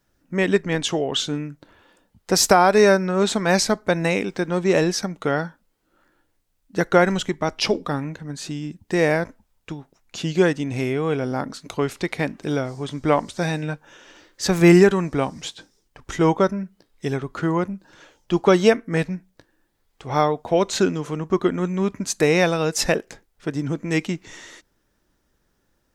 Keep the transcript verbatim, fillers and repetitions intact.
mere, lidt mere end to år siden, der startede jeg noget, som er så banalt, det er noget, vi alle sammen gør. Jeg gør det måske bare to gange, kan man sige. Det er, du kigger i din have, eller langs en grøftekant, eller hos en blomsterhandler, så vælger du en blomst. Du plukker den, eller du køber den. Du går hjem med den. Du har jo kort tid nu, for nu begynder nu, nu er dens dage allerede talt, fordi nu er den ikke i...